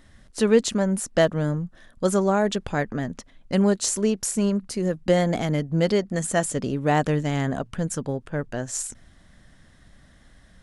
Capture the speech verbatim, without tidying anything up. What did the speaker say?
Sir Richmond's bedroom was a large apartment in which sleep seemed to have been an admitted necessity rather than a principal purpose.